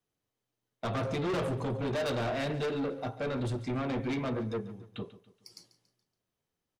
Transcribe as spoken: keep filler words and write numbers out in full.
La partitura fu completata da Händel appena due settimane prima del debutto.